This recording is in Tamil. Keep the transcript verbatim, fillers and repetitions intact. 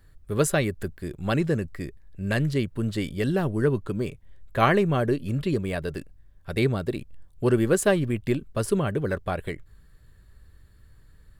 விவசாயத்துக்கு மனிதனுக்கு நஞ்சை புஞ்சை எல்லா உழவுக்குமே காளை மாடு இன்றியமையாதது. அதே மாதிரி ஒரு விவசாயி வீட்டில் பசுமாடு வளர்ப்பார்கள்.